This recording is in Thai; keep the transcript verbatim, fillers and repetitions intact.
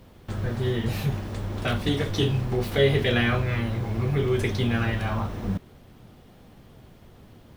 พี่แต่พี่ก็กินบุฟเฟ่ต์ไปแล้วไงผมก็ไม่รู้จะกินอะไรแล้วอ่ะ